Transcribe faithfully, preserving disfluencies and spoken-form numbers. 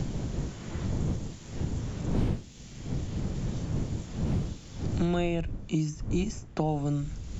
Mayor из Is Town